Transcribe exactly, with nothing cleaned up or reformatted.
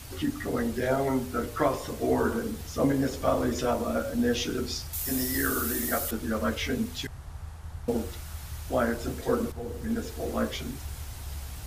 keep going down across the board, and some municipalities have uh, initiatives in the year leading up to the election to vote, why it's important to vote in municipal elections.